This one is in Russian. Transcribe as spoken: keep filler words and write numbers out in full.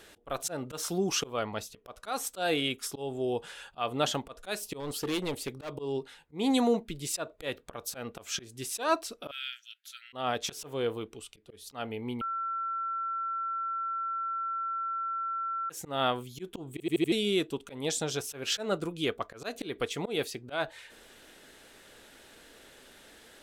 процент дослушиваемости подкаста, и, к слову, в нашем подкасте он в среднем всегда был минимум пятьдесят пять процентов, шестьдесят процентов вот, на часовые выпуски, то есть с нами минимум. В YouTube тут, конечно же, совершенно другие показатели, почему я всегда